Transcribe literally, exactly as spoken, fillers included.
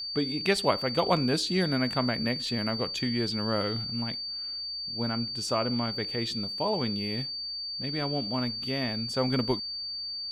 But guess what? If I got one this year and then I come back next year and I've got two years in a row, I'm like, when I'm deciding my vacation the following year, maybe I want one again. So I'm going to book.